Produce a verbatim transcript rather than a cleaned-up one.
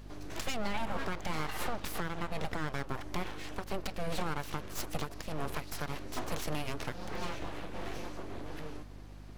Kvinnor ropar där fortfarande illegala aborter. Vad tänker du göra för att se till att kvinnor faktiskt har rätt till sin egen kropp?